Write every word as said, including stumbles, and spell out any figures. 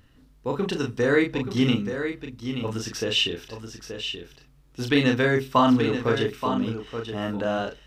Welcome to the very beginning, very beginning of the Success Shift. Of the Success Shift. This has been a very fun little project for me, and uh,